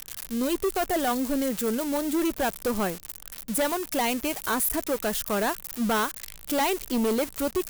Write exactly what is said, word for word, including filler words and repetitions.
নৈতিকতা লঙ্ঘনের জন্য মঞ্জুরিপ্রাপ্ত হয়, যেমন ক্লায়েন্টের আস্থা প্রকাশ করা বা ক্লায়েন্ট ইমেলের প্রতিক্রিয়া